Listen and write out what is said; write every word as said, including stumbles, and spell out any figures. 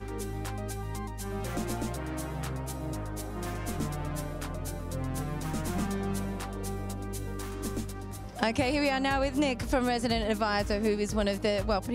Okay, here we are now with Nick from Resident Advisor, who is one of the, well,